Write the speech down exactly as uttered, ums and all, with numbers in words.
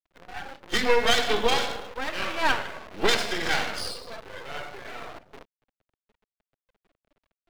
He will write the what? Westinghouse. Westinghouse.